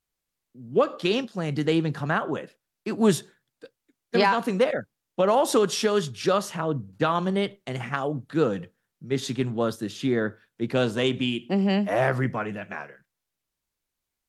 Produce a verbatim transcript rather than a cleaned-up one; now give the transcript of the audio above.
what game plan did they even come out with? It was, there yeah. was nothing there. But also it shows just how dominant and how good Michigan was this year because they beat mm-hmm. everybody that mattered.